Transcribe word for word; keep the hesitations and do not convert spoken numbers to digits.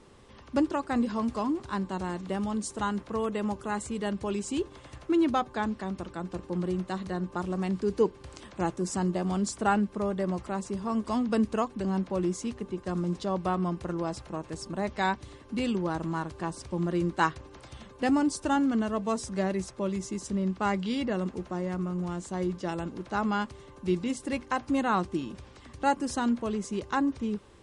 Bentrokan di Hong Kong antara demonstran pro-demokrasi dan polisi menyebabkan kantor-kantor pemerintah dan parlemen tutup. Ratusan demonstran pro-demokrasi Hong Kong bentrok dengan polisi ketika mencoba memperluas protes mereka di luar markas pemerintah. Demonstran menerobos garis polisi Senin pagi dalam upaya menguasai jalan utama di distrik Admiralty. Ratusan polisi anti